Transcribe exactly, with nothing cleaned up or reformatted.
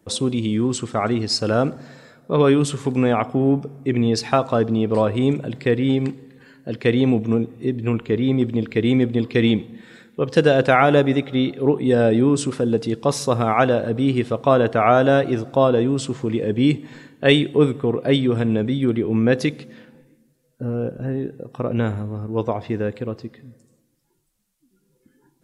رسوله يوسف عليه السلام، وهو يوسف بن يعقوب ابن إسحاق ابن إبراهيم الكريم الكريم ابن ابن الكريم ابن الكريم ابن الكريم. وابتدأ تعالى بذكر رؤيا يوسف التي قصها على أبيه، فقال تعالى: إذ قال يوسف لأبيه أي أذكر أيها النبي لأمتك. آه قرأناها، وضع في ذاكرتك.